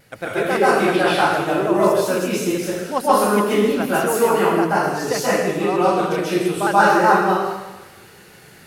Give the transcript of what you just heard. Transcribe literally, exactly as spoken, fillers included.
Perché i dati rilasciati dal Bureau of Statistics mostrano che l'inflazione è aumentata del sette virgola otto per cento su base annua